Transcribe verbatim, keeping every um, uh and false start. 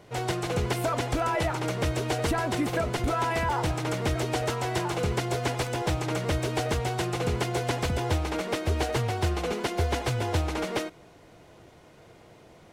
Supplier, Chunky Supplier.